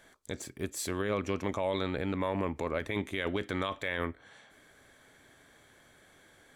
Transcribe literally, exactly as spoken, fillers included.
it's it's a real judgment call in, in the moment. But I think, yeah, with the knockdown,